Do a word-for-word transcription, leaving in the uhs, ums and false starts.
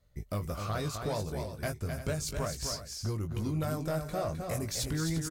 of the highest quality at the best price. Go to Blue Nile dot com and experience